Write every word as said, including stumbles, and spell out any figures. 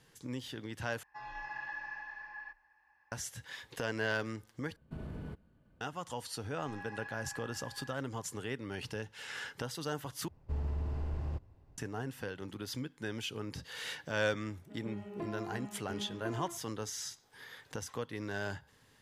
nicht irgendwie Teil hast, dann ähm, möchte einfach drauf zu hören, und wenn der Geist Gottes auch zu deinem Herzen reden möchte, dass du es einfach zu hineinfällt und du das mitnimmst und ähm, ihn, ihn dann einpflanzt in dein Herz und dass, dass Gott ihn äh,